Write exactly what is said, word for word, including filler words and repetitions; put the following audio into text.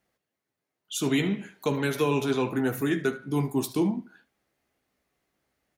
Sovint, com més dolç és el primer fruit d'un costum,